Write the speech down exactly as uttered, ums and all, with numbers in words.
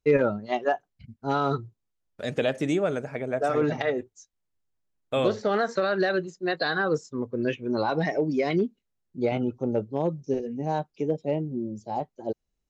ايوه يعني لا. اه. انت لعبت دي ولا ده حاجه لعبت لا حاجه تانية؟ ولحقت. اه. بص هو انا الصراحه اللعبه دي سمعت عنها بس ما كناش بنلعبها قوي يعني. يعني كنا بنقعد نلعب كده فاهم ساعات